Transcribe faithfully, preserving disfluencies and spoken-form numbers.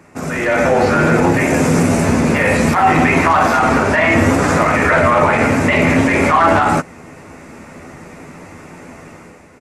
The uh, horse will be, yes, Hunty's been kind enough to then, sorry, right away, Nick has been kind enough.